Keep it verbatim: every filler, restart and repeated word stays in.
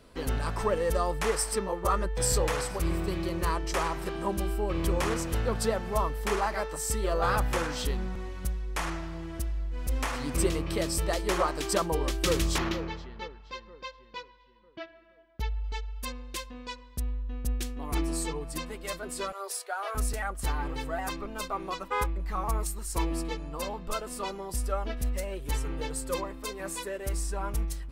I credit all this to my rhyme at thesaurus. What you thinking I drive the normal Ford Taurus? You're dead wrong, fool, I got the C L I version. If you didn't catch that, you're either dumb or a virgin. Do you think of internal scars? Yeah, I'm tired of rapping about motherfucking cars. The song's getting old, but it's almost done. Hey, here's a little story from yesterday, son.